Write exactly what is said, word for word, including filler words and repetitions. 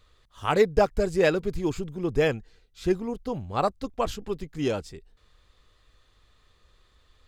হাড়ের ডাক্তার যে অ্যালোপ্যাথি ওষুধগুলো দেন, সেগুলোর তো মারাত্মক পার্শ্বপ্রতিক্রিয়া আছে।